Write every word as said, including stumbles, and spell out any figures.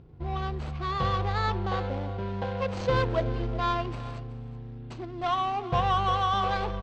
Once had a mother, it sure would be nice to know more.